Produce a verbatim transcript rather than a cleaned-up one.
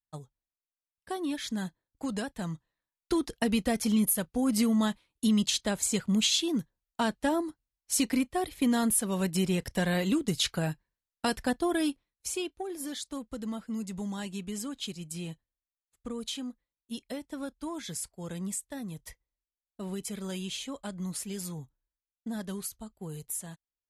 Конечно, куда там? Тут обитательница подиума и мечта всех мужчин, а там секретарь финансового директора Людочка, от которой всей пользы, что подмахнуть бумаги без очереди. Впрочем, и этого тоже скоро не станет. Вытерла еще одну слезу. Надо успокоиться.